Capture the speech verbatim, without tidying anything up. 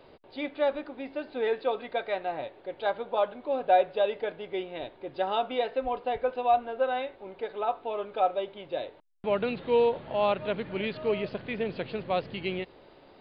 Chief traffic officer Suhail Chaudhary का कहना है कि ट्रैफिक वार्डन को हिदायत जारी कर दी गई है कि जहां भी ऐसे मोटरसाइकिल सवार नजर आए उनके खिलाफ फौरन कार्रवाई की जाए। वार्डन्स को और ट्रैफिक पुलिस को ये सख्ती से इंस्ट्रक्शंस पास की गई हैं।